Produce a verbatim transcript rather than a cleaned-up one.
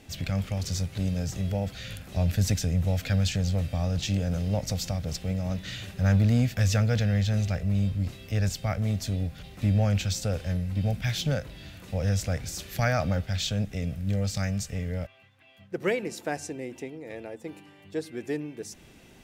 It's become cross-discipline, it's involved um, physics, it involved chemistry as well, biology, and then lots of stuff that's going on. And I believe as younger generations like me, we, it inspired me to be more interested and be more passionate, or just like fire up my passion in neuroscience area. The brain is fascinating, and I think just within the